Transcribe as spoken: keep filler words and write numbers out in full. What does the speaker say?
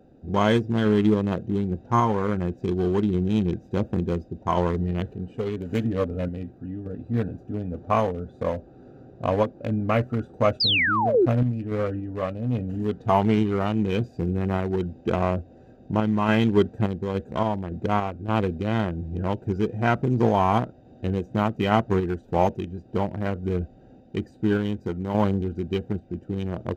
why is my radio not doing the power? And I'd say, well, what do you mean? It definitely does the power. I mean, I can show you the video that I made for you right here, and it's doing the power. So, uh, what? And my first question would be, what kind of meter are you running? And you would tell me you're on this, and then I would, uh, my mind would kind of be like, oh my God, not again, you know, because it happens a lot, and it's not the operator's fault. They just don't have the experience of knowing there's a difference between a, a